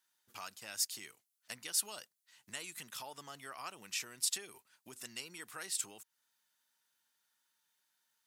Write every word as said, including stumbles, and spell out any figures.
Podcast Queue. And guess what? Now you can call them on your auto insurance too with the Name Your Price tool.